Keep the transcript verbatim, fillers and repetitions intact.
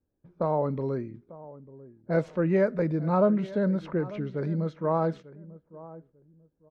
saw and believed. As for yet they did not understand the Scriptures, that he must rise